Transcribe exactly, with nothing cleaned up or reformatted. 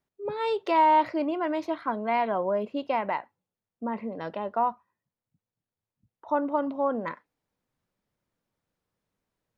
ไม่แก คือนี่มันไม่ใช่ครั้งแรกแล้วเว้ย ที่แกแบบมาถึงแล้วแกก็ พ่น ๆ ๆ น่ะ